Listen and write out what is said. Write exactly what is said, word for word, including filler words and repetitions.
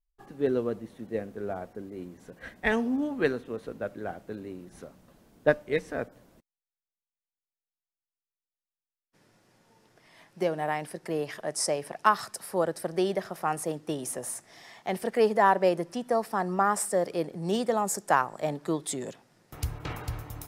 will wat die studenten laten lezen? En hoe willen we ze dat laten lezen? Dat is het. Deonarijn verkreeg het cijfer acht voor het verdedigen van zijn thesis en verkreeg daarbij de titel van Master in Nederlandse taal en cultuur.